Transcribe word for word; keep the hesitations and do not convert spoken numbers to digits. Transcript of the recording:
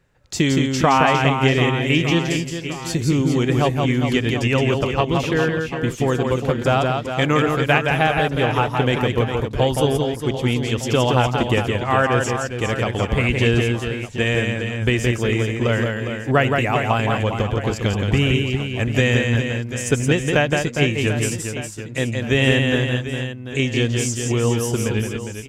to try and get an agent who would help you get a deal with the publisher before the book comes out. In order for that to happen, you'll have to make a book proposal, which means you'll still have to get an artist, get a couple of pages, then basically learn, write the outline of what the book is going to be, and then submit that to agents, and then agents will submit it